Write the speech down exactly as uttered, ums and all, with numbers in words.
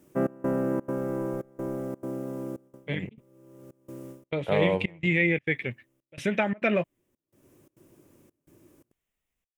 فاهمني؟ ف آه. فيمكن دي هي الفكرة، بس أنت عامةً لو